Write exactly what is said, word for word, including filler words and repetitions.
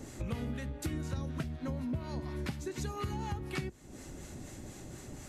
Lonely tears I weep no more since your love came.